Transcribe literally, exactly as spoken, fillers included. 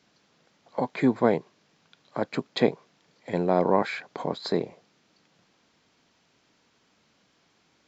Ocuvite Accucheck and La Roche Porsay